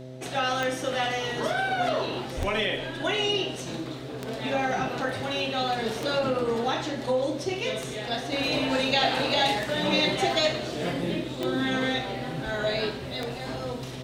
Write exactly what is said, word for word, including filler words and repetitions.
dollars, so that is twenty-eight. twenty-eight. You are up for twenty-eight dollars. So watch your gold tickets. Let's see. What do you got? What do you got? Fernand ticket. All right. All right. There we go.